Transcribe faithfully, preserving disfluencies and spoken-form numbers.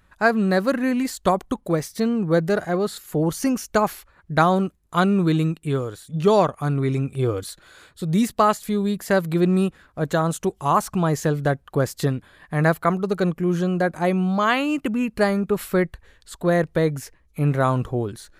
I've never really stopped to question whether I was forcing stuff down unwilling ears, your unwilling ears. So these past few weeks have given me a chance to ask myself that question, and I've come to the conclusion that I might be trying to fit square pegs in round holes.